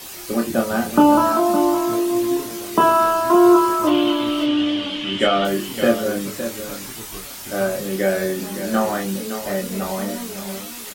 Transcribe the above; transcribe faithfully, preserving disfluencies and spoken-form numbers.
Coba kita nggak guys seven seven uh guys nine and nine